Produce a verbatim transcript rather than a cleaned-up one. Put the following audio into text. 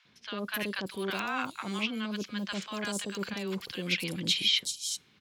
To karykatura, a może nawet metafora tego kraju, w którym żyjemy dziś.